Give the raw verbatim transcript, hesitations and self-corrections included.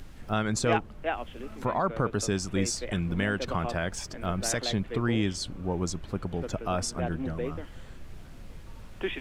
Um, and so, yeah, yeah, absolutely. For our purposes, at least in the marriage context, um, Section three is what was applicable to us under DOMA.